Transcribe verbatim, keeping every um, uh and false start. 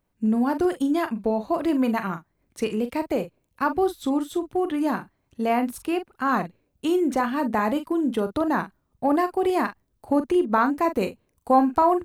ᱱᱚᱶᱟ ᱫᱚ ᱤᱧᱟᱹᱜ ᱵᱚᱦᱚᱜ ᱨᱮ ᱢᱮᱱᱟᱜᱼᱟ ᱪᱮᱫ ᱞᱮᱠᱟᱛᱮ ᱟᱵᱚ ᱥᱩᱨᱥᱩᱯᱩᱨ ᱨᱮᱭᱟᱜ ᱞᱮᱱᱰᱥᱠᱮᱯ ᱟᱨ ᱤᱧ ᱡᱟᱦᱟᱸ ᱫᱟᱨᱮ ᱠᱚᱧ ᱡᱚᱛᱚᱱᱼᱟ ᱚᱱᱟ ᱠᱚ ᱨᱮᱭᱟᱜ ᱠᱷᱚᱛᱤ ᱵᱟᱝ ᱠᱟᱛᱮ ᱠᱚᱢᱯᱟᱣᱩᱱᱰ